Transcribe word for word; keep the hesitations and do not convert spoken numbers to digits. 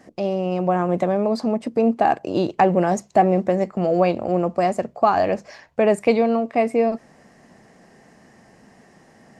Eh, bueno, a mí también me gusta mucho pintar y alguna vez también pensé como, bueno, uno puede hacer cuadros, pero es que yo nunca he sido